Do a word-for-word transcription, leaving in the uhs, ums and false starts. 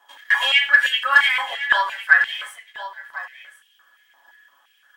And we're going to go ahead and build her Fridays. Build her Fridays.